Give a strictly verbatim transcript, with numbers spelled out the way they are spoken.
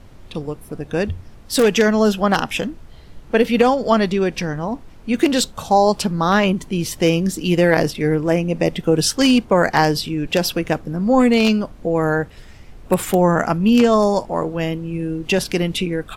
to look for the good. So a journal is one option. But if you don't want to do a journal, you can just call to mind these things either as you're laying in bed to go to sleep, or as you just wake up in the morning, or before a meal, or when you just get into your